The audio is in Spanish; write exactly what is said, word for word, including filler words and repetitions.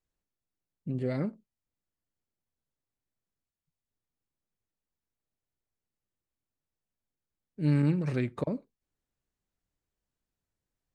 Ya. Mm, rico.